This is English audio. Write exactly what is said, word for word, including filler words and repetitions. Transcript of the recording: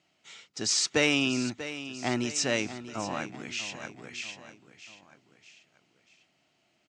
to Spain, and he'd say, oh, I wish, I wish, I wish.